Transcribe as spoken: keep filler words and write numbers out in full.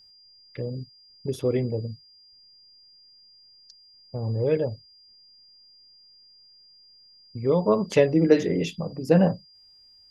Ben bir sorayım dedim. Yani öyle. Yok oğlum kendi bileceği iş mi? Bize ne?